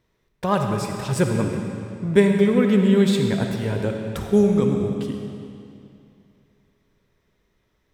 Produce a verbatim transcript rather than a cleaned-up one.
ꯇꯥꯔꯤꯕꯁꯤ ꯊꯥꯖꯕ ꯉꯝꯗꯦ! ꯕꯦꯡꯒꯂꯣꯔꯒꯤ ꯃꯤꯑꯣꯏꯁꯤꯡꯅ ꯑꯇꯤꯌꯥꯗ ꯊꯣꯡ ꯑꯃ ꯎꯈꯤ꯫